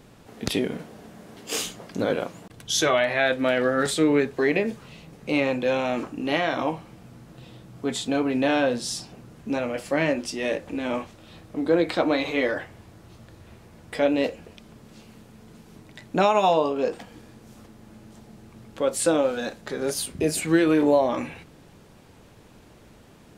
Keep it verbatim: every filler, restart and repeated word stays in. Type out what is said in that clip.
to night out. So I had my rehearsal with Braden, and um, now, which nobody knows, none of my friends yet know, I'm gonna cut my hair. Cutting it. Not all of it, but some of it, because it's, it's really long.